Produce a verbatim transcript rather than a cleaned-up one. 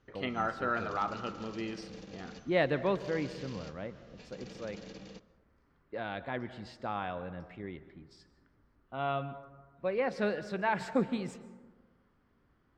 King Arthur and the Robin Hood movies. Yeah. Yeah, they're both very similar, right? It's it's like uh, Guy Ritchie's style in a period piece. Um, but yeah, so so now so he's